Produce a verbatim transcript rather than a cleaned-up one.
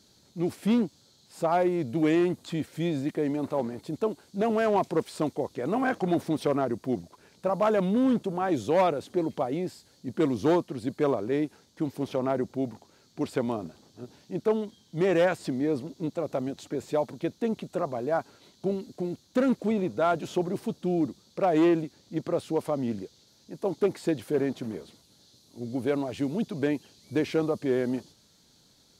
no fim, sai doente física e mentalmente. Então, não é uma profissão qualquer, não é como um funcionário público. Trabalha muito mais horas pelo país e pelos outros e pela lei que um funcionário público por semana. Então, merece mesmo um tratamento especial, porque tem que trabalhar com, com tranquilidade sobre o futuro, para ele e para a sua família. Então, tem que ser diferente mesmo. O governo agiu muito bem, deixando a P M